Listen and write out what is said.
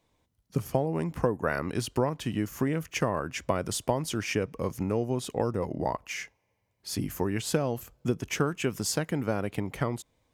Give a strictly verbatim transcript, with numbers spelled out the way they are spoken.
The following program is brought to you free of charge by the sponsorship of Novus Ordo Watch. See for yourself that the Church of the Second Vatican Council